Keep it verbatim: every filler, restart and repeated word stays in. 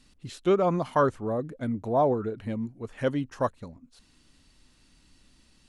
He stood on the hearth-rug and glowered at him with heavy truculence.